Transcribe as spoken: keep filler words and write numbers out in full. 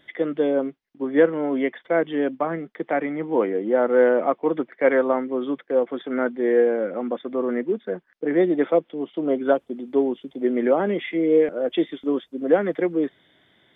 când guvernul extrage bani cât are nevoie, iar acordul pe care l-am văzut că a fost semnat de ambasadorul Neguță prevede de fapt o sumă exactă de două sute de milioane și aceste două sute de milioane trebuie